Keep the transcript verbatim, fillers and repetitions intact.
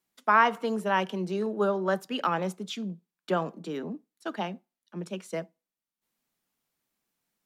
five things that I can do. Well, let's be honest, that you don't do. It's okay. I'm going to take a sip.